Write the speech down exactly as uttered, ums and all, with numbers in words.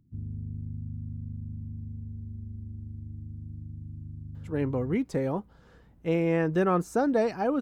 Rainbow Retail. And then on Sunday, I was